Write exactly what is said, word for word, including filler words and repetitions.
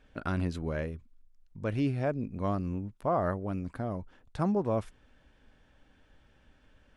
on his way, but he hadn't gone far when the cow tumbled off